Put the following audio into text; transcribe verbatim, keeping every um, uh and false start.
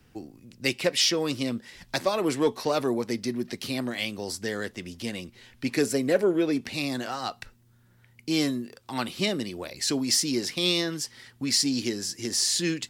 they kept showing him. I thought it was real clever what they did with the camera angles there at the beginning, because they never really pan up in on him anyway. So we see his hands, we see his his suit,